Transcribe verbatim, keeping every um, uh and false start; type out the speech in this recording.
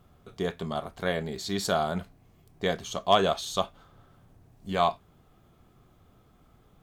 tietty määrä treeniä sisään tietyssä ajassa. Ja